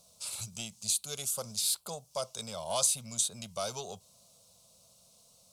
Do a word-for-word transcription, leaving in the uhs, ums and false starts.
die, die storie van die skilpad en die hasie moes in die Bybel op